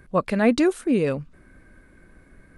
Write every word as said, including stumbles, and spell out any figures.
What can I do for you?